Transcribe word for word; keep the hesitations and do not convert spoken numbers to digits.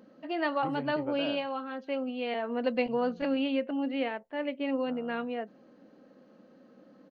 लेकिन अब रीजन की मतलब हुई पता है? है, वहां से हुई है, मतलब बंगाल से हुई है, ये तो मुझे याद था, लेकिन वो नहीं, नाम हाँ, याद।